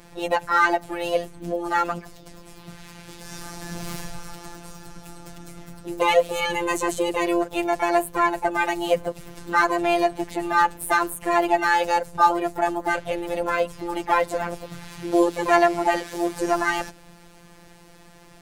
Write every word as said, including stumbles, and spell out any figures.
ഇടക്കാലപ്പുഴയിൽ മൂന്നാം ഡൽഹിയിൽ നിന്ന് ശശി തരൂർ ഇന്ന് തലസ്ഥാനത്ത് മടങ്ങിയെത്തും. മതമേലധ്യക്ഷന്മാർ, സാംസ്കാരിക നായകർ, പൗരപ്രമുഖർ എന്നിവരുമായി കൂടിക്കാഴ്ച നടത്തും. ബൂത്ത് തലം മുതൽ ഊർജിതമായ